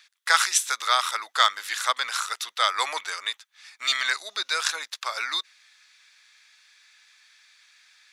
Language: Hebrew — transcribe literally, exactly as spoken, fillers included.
כך הסתדרה החלוקה המביכה בנחרצותה הלא מודרנית, נמלאו בדרך כלל התפעלות